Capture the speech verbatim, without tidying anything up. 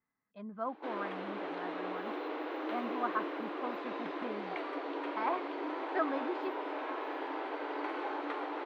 in vocal range of everyone. Angela has to be closer to his head, so maybe she